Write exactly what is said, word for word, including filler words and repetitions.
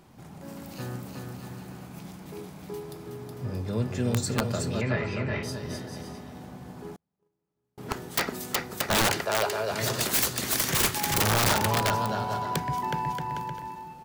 幼虫の姿は見えない見えない。ダメだダメだダメだ。まだまだまだまだ。